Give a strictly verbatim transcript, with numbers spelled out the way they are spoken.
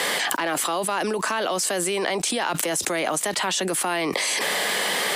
Einer Frau war im Lokal aus Versehen ein Tierabwehrspray aus der Tasche gefallen.